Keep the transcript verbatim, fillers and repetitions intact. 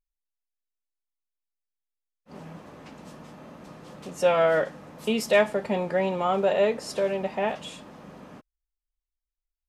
These are East African green mamba eggs starting to hatch.